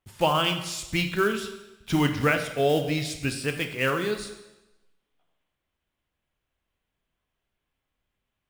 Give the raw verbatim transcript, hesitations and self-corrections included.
find speakers to address all these specific areas?